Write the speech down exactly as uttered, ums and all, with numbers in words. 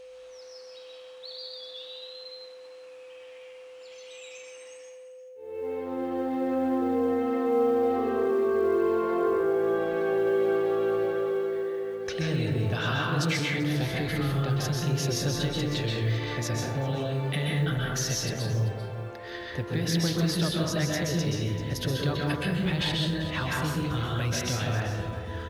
Clearly, the heart is treated for food ducts and geese are subjected to as appalling and unacceptable. The best way to stop this activity is to adopt a compassionate, healthy, plant-based diet.